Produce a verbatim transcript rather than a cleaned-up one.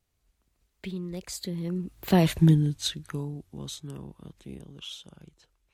Being next to him, five minutes ago, was Noah at the other side.